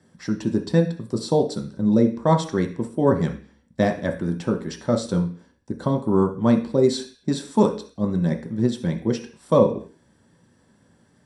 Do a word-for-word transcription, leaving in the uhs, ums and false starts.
to the tent of the Sultan and lay prostrate before him, that, after the Turkish custom, the conqueror might place his foot on the neck of his vanquished foe.